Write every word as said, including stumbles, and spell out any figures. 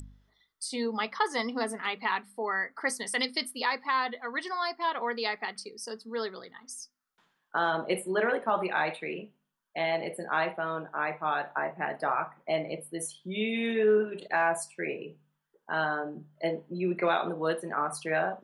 to my cousin who has an iPad for Christmas. And it fits the iPad, original iPad or the iPad two. So it's really, really nice. Um, it's literally called the iTree. And it's an iPhone, iPod, iPad dock. And it's this huge ass tree. Um, and you would go out in the woods in Austria